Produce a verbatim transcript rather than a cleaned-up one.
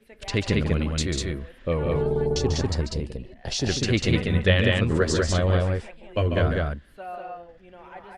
Taken twenty-two. Oh, should have taken. I should have taken then for the rest of my life. Oh God.